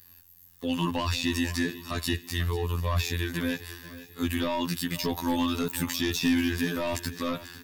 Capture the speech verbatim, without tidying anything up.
onur bahşedildi, hak ettiği bir onur bahşedildi ve ödülü aldı ki birçok romanı da Türkçe'ye çevrildi. Rahatlıkla